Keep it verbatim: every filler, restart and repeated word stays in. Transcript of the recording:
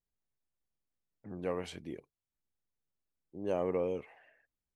Yo qué sé, tío. Ya, brother.